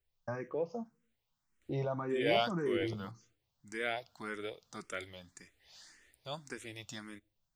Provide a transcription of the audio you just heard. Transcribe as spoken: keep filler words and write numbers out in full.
de cosas y la De mayoría acuerdo, sobrevivimos. de acuerdo totalmente. No, definitivamente.